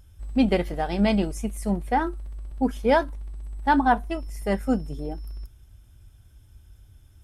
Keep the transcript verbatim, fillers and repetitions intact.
Mi d-refdeɣ iman-iw si tsumta, ukiɣ-d tamɣart-iw tefferfud deg-i.